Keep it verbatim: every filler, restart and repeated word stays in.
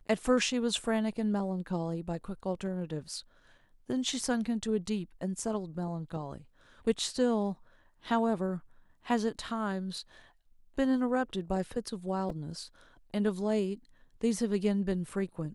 At first she was frantic and melancholy by quick alternatives. Then she sunk into a deep and settled melancholy, which still, however, has at times been interrupted by fits of wildness, and of late these have again been frequent.